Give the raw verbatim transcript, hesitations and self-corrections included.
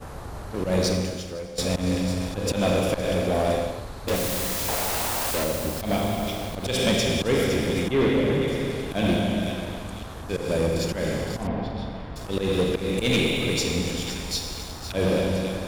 to raise interest rates, and it's another factor why yeah, will come up. I just mentioned briefly that a year ago, only survey of Australian economists believe there will be any increase in interest rates over